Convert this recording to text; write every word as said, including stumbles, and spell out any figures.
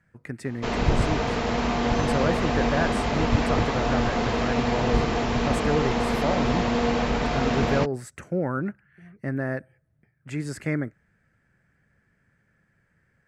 continuing to proceed. And so I think that that's, you, you talked about how that dividing wall of hostility is falling, um, the veil's torn, and that Jesus came and